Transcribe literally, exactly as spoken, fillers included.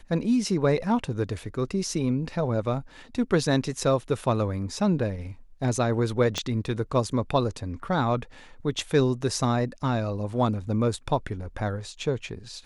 An easy way out of the difficulty seemed, however, to present itself the following Sunday, as I was wedged into the cosmopolitan crowd which filled the side aisle of one of the most popular Paris churches.